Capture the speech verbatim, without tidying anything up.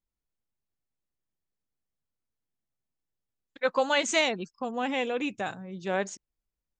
Pero ¿cómo es él? ¿Cómo es él ahorita? Y yo a ver si...